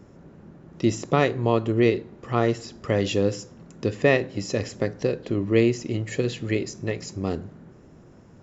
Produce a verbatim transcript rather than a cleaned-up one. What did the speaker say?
Despite moderate price pressures, the Fed is expected to raise interest rates next month